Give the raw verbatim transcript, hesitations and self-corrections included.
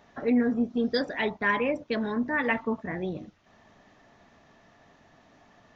en los distintos altares que monta la cofradía.